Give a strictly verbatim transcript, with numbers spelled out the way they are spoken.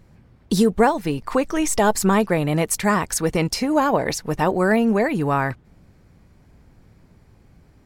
Ubrelvy quickly stops migraine in its tracks within two hours without worrying where you are.